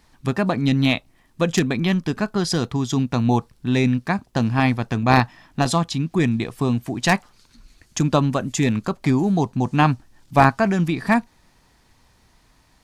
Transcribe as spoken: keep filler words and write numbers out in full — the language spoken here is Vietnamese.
Với các bệnh nhân nhẹ, vận chuyển bệnh nhân từ các cơ sở thu dung tầng một lên các tầng hai và tầng ba là do chính quyền địa phương phụ trách. Trung tâm vận chuyển cấp cứu một một năm và các đơn vị khác